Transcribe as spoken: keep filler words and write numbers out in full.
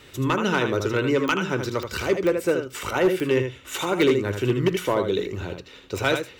Mannheim, also in der Nähe Mannheim, sind noch drei Plätze frei für eine Fahrgelegenheit, für eine Mitfahrgelegenheit. Das heißt,